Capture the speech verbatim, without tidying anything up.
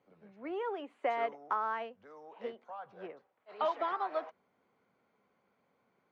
really said, I hate you. Obama looked